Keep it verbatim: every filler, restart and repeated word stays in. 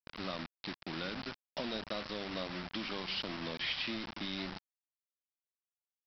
lamp typu L E D. One dadzą nam dużo oszczędności i